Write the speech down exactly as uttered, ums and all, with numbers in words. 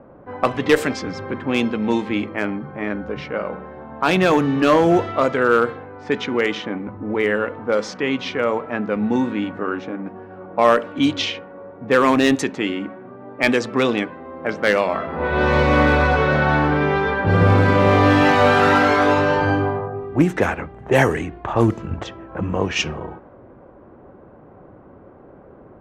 of the differences between the movie and, and the show. I know no other situation where the stage show and the movie version are each their own entity and as brilliant as they are. We've got a very potent emotional